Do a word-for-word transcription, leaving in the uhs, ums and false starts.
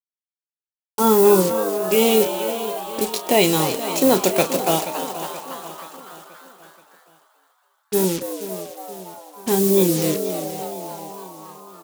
うんうん。えー、行きたいな。チナとかとか。うん。さんにんで。